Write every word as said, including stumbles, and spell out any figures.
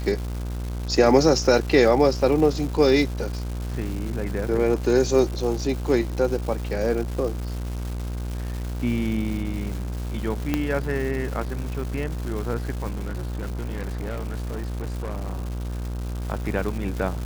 porque si vamos a estar, ¿qué? Vamos a estar unos cinco días. Sí, la idea. Pero bueno, entonces son, son cinco días de parqueadero entonces. Y, y yo fui hace hace mucho tiempo, y vos sabes que cuando uno es estudiante de universidad uno está dispuesto a, a tirar humildad.